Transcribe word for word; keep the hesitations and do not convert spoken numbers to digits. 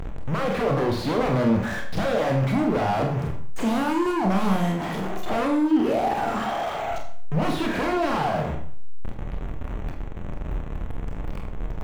My co-hosts Yoram and Tan Kulab. Tan one. Oh yeah. Mister Kulab.